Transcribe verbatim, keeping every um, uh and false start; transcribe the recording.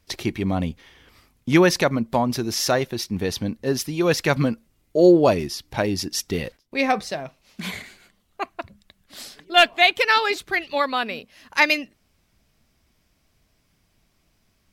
to keep your money. U S government bonds are the safest investment, as the U S government always pays its debt. We hope so. Look, they can always print more money. I mean...